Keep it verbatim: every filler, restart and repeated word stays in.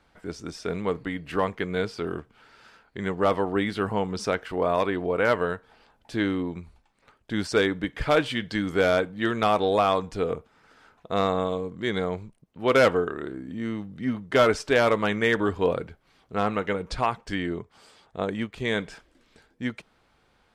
This is sin, whether it be drunkenness or, you know, revelries or homosexuality or whatever, to to say because you do that, you're not allowed to, uh, you know, whatever. You you got to stay out of my neighborhood, and I'm not going to talk to you. Uh, you can't you